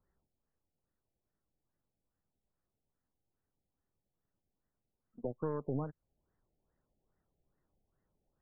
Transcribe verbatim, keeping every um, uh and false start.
দেখো তোমার